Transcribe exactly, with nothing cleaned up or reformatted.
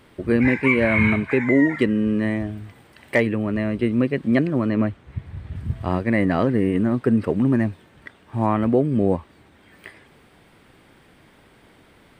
cái mấy cái cái bú trên cây luôn anh em, trên mấy cái nhánh luôn anh em ơi. Ờ, cái này nở thì nó kinh khủng lắm anh em, hoa nó bốn mùa.